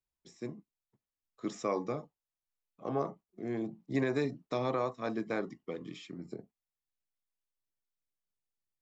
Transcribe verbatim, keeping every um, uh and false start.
kırsalda. Ama e, yine de daha rahat hallederdik bence işimizi.